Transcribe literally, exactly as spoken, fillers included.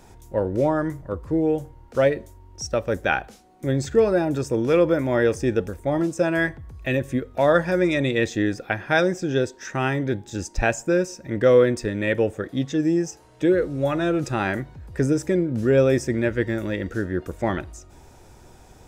or warm or cool, bright, stuff like that. When you scroll down just a little bit more, you'll see the Performance Center. And if you are having any issues, I highly suggest trying to just test this and go into enable for each of these. Do it one at a time, because this can really significantly improve your performance.